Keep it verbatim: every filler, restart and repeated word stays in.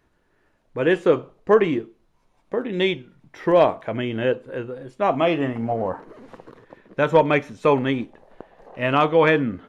But it's a pretty, pretty neat truck. I mean, it, it's not made anymore. That's what makes it so neat. And I'll go ahead and